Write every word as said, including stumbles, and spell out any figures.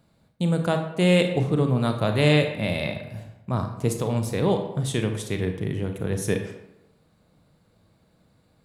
に向かってお風呂の中で、えー、まあ、テスト音声を収録しているという状況です。